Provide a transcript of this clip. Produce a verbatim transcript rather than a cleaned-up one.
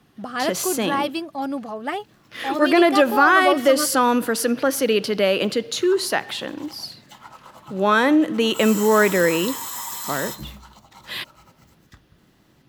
भारतको driving अनुभवलाई We're going to divide this psalm for simplicity today into two sections. One, the embroidery part.